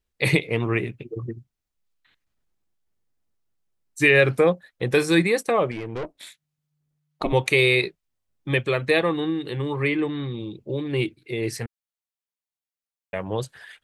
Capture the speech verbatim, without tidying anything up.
en re- ¿Cierto? Entonces hoy día estaba viendo como que me plantearon un, en un reel un, un eh, escenario,